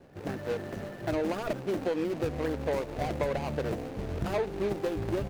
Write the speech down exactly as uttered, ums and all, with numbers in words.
And a lot of people need this resource at boat outfitters. How do they get